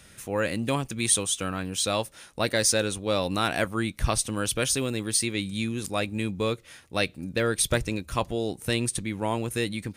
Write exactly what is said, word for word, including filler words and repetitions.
for it, and don't have to be so stern on yourself. Like I said as well, not every customer, especially when they receive a used like new book, like they're expecting a couple things to be wrong with it. You can